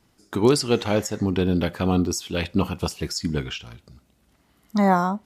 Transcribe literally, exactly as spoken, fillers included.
größere Teilzeitmodelle, da kann man das vielleicht noch etwas flexibler gestalten. Ja,